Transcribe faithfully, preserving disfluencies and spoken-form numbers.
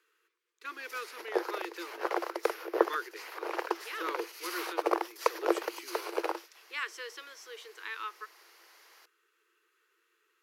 Tell me about some of your clientele now, like uh, your marketing clientele. Yeah. So, what are some of the solutions you offer? Yeah, so some of the solutions I offer